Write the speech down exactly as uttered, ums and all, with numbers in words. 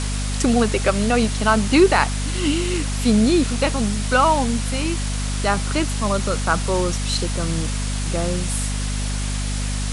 Tout le monde était comme, no, you cannot do that. Fini, il faut que tu aies ton diplôme, tu sais. Puis après, tu prendras ta, ta pause. Puis j'étais comme, guys,